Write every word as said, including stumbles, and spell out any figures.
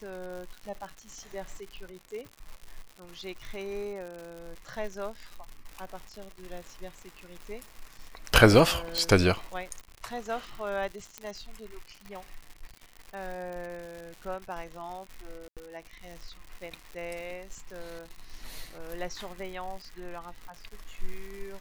euh, toute la partie cybersécurité. Donc j'ai créé euh, treize offres à partir de la cybersécurité. treize offres, euh, c'est-à-dire? Ouais, treize offres à destination de nos clients. Euh, comme par exemple euh, la création de pentest, euh, euh, la surveillance de leur infrastructure,